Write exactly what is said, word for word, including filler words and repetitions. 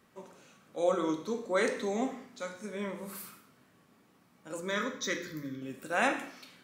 олиото, което, чакайте да видим, в размер от четири милилитра.